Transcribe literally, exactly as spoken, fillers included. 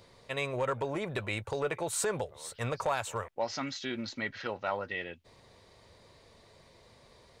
what are believed to be political symbols in the classroom. While some students may feel validated